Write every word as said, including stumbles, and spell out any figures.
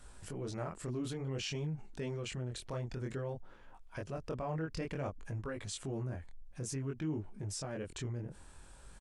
If it was not for losing the machine, the Englishman explained to the girl, I'd let the bounder take it up and break his fool neck, as he would do inside of two minutes.